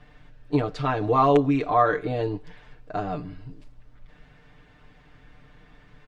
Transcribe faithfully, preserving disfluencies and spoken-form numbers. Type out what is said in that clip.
you know, time while we are in um,